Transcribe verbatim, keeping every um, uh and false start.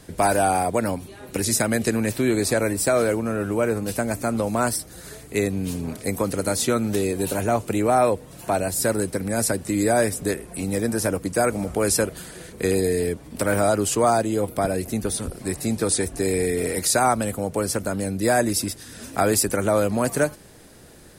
Para, bueno, precisamente en un estudio que se ha realizado de algunos de los lugares donde están gastando más en, en contratación de, de traslados privados para hacer determinadas actividades de, inherentes al hospital, como puede ser eh, trasladar usuarios para distintos, distintos este, exámenes, como pueden ser también diálisis, a veces traslado de muestras.